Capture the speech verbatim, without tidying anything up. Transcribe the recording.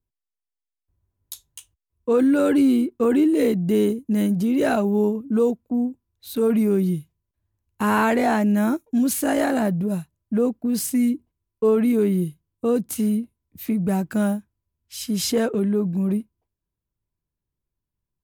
olórí orílẹ̀‐èdè nàíjíríà wo ló kù sórí oyè ààrẹ àná músá yar'adua ló kù sí orí oyè ó ti fìgbà kan ṣiṣẹ́ ológun rí